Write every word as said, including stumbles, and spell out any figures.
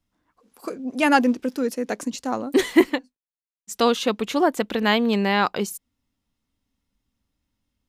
Я надінтерпретую це, я так не читала. З того, що я почула, це принаймні не ось